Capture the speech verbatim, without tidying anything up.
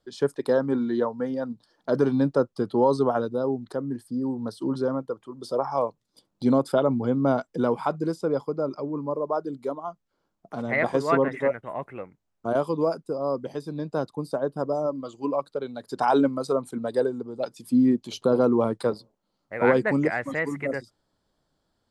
شيفت كامل يوميا، قادر ان انت تتواظب على ده ومكمل فيه ومسؤول زي ما انت بتقول. بصراحة دي نقط فعلا مهمة لو حد لسه بياخدها لأول مرة بعد الجامعة. انا هياخد بحس وقت برضه عشان يتأقلم. هياخد وقت اه بحيث ان انت هتكون ساعتها بقى مشغول اكتر انك تتعلم مثلا في المجال اللي بدأت فيه بالظبط، تشتغل وهكذا. هيبقى هو هيكون عندك لسه أساس مشغول كده بس.